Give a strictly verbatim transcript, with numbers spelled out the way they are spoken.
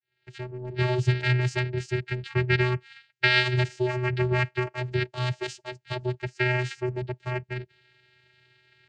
Federal Laws and M S N B C contributor, and the former director of the Office of Public Affairs for the department.